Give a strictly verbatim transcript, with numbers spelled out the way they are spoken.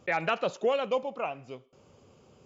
È andato a scuola dopo pranzo.